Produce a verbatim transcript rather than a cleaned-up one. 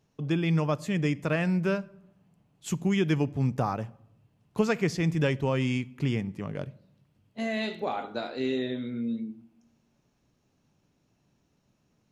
delle innovazioni, dei trend su cui io devo puntare? Cosa che senti dai tuoi clienti magari? Eh, guarda, ehm...